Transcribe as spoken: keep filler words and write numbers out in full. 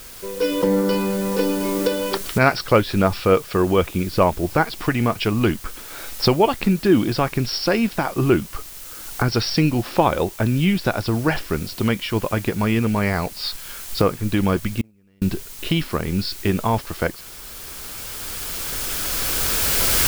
Now that's close enough for, for a working example. That's pretty much a loop. So what I can do is I can save that loop as a single file and use that as a reference to make sure that I get my in and my outs, so I can do my beginning and end keyframes in After Effects.